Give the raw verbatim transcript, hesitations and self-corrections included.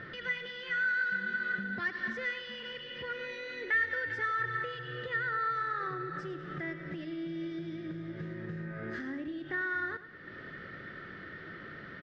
ചിത്തത്തിൽ ഹരിതാ